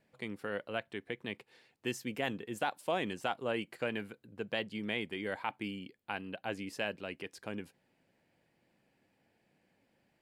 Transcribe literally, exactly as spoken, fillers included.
Looking for Electric Picnic this weekend. Is that fine? Is that like kind of the bed you made, that you're happy? And as you said, like it's kind of